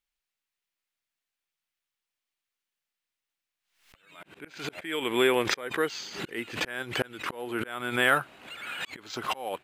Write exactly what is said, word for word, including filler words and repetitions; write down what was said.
This is a field of Leyland cypress, eight to ten, ten to twelves are down in there. Give us a call.